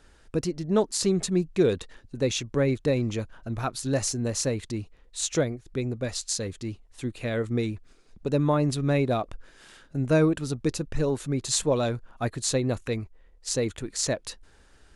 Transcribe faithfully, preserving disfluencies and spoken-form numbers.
But it did not seem to me good that they should brave danger and perhaps lessen their safety, strength being the best safety, through care of me. But their minds were made up, and though it was a bitter pill for me to swallow, I could say nothing, save to accept